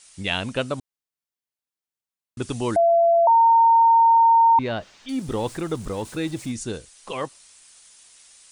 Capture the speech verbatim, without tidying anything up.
ഞാൻ കണ്ട എടുത്തുമ്പോൾ ഈ ബ്രോക്കറുടെ ബ്രോക്കറേജ് ഫീസ്